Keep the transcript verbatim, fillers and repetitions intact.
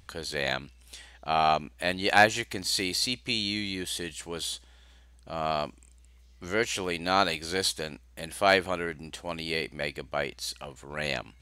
Kazam. Um, and you, as you can see, C P U usage was uh, virtually non-existent and five hundred twenty-eight megabytes of RAM.